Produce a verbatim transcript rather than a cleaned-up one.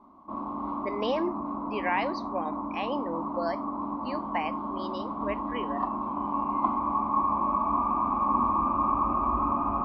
The name derives from Ainu word "Qupeth" meaning "wet river".